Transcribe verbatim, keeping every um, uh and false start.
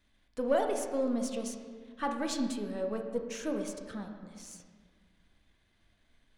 The worthy schoolmistress had written to her with the truest kindness.